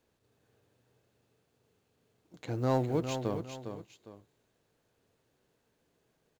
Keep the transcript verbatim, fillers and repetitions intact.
канал вот что